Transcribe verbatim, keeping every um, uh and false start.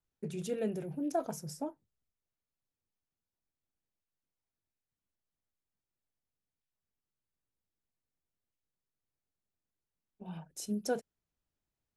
그 뉴질랜드를 혼자 갔었어? 와, 진짜.